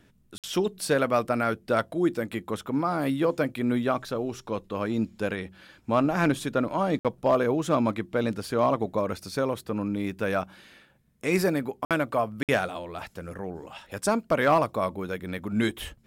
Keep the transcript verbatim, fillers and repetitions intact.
Sut selvältä näyttää kuitenkin, koska mä en jotenkin nyt jaksa uskoa tuohon Interiin. Mä oon nähnyt sitä nyt aika paljon, useammankin pelin tässä jo alkukaudesta selostanut niitä ja ei se niinku ainakaan vielä ole lähtenyt rullaan. Ja tsemppäri alkaa kuitenkin niinku nyt.